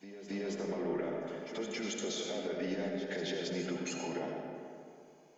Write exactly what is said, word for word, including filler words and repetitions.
Dies, dies de malura, tot just es fa de dia que ja és nit obscura.